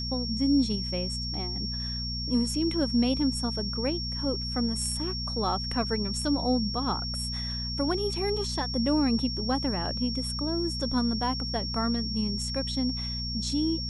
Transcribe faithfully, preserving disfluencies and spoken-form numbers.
wrathful, dingy-faced man, who seemed to have made himself a great coat from the sackcloth covering of some old box, for when he turned to shut the door and keep the weather out, he disclosed upon the back of that garment the inscription, G